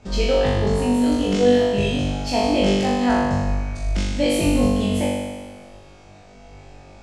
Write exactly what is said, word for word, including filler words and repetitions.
Chế độ ăn uống dinh dưỡng nghỉ ngơi hợp lý, tránh để bị căng thẳng. Vệ sinh vùng kín sạch